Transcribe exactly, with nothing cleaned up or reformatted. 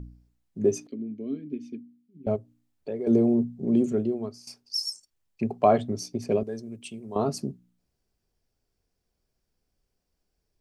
Daí você toma um banho, daí você já pega, lê um, um livro ali, umas cinco páginas, assim, sei lá, dez minutinhos no máximo.